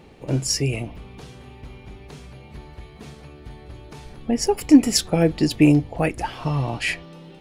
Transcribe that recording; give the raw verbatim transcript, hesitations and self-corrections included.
when seeing. It's often described as being quite harsh,